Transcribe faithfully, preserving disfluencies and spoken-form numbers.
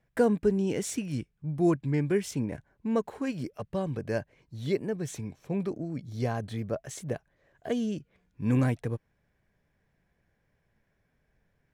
company ꯑꯁꯤꯒꯤ ꯕꯣꯔꯗ ꯃꯦꯝꯕꯔꯁꯤꯡꯅ ꯃꯈꯣꯏꯒꯤ ꯑꯄꯥꯝꯕꯗ ꯌꯦꯠꯅꯕꯁꯤꯡ ꯐꯣꯡꯗꯣꯛꯎ ꯌꯥꯗ꯭ꯔꯤꯕ ꯑꯁꯤꯗ ꯑꯩ ꯅꯨꯡꯉꯥꯏꯇꯕ